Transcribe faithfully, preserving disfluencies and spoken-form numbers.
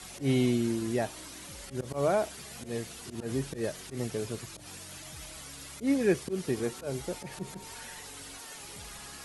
Y ya, mi papá va les, y les dice ya, tienen que desocupar. Y resulta y resalta